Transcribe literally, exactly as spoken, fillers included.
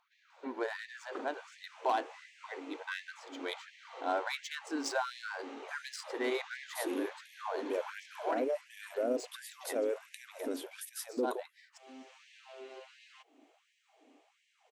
who is independence. But we're going to keep an eye on that situation. Uh, rain chances uh, intermits today, rain chances uh, in the morning. Saber qué relación está haciendo con